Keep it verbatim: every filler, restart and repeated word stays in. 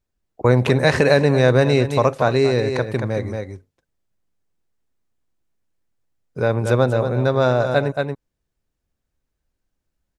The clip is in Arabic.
ويمكن اخر انمي ياباني اتفرجت عليه كابتن ماجد. ده من زمان قوي، انما انمي